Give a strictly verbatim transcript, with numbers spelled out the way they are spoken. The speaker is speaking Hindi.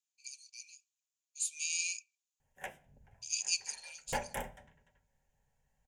उसमें